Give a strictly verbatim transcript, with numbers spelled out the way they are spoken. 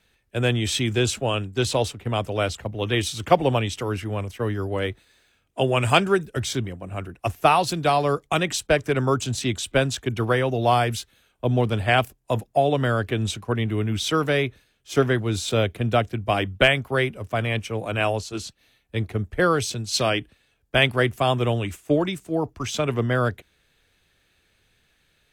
And then you see this one. This also came out the last couple of days. There's a couple of money stories we want to throw your way. A one hundred, excuse me, a one hundred, a thousand dollar unexpected emergency expense could derail the lives of more than half of all Americans, according to a new survey. Survey was uh, conducted by Bankrate, a financial analysis and comparison site. Bankrate found that only forty-four percent of Americans